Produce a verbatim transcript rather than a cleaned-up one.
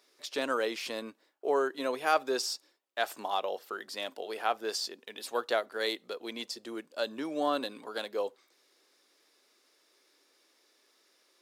next generation, or, you know, we have this F model, for example. We have this, it, it has worked out great, but we need to do a, a new one, and we're going to go